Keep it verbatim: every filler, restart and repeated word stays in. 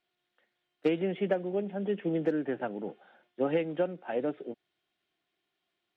베이징시 당국은 현지 주민들을 대상으로 여행 전 바이러스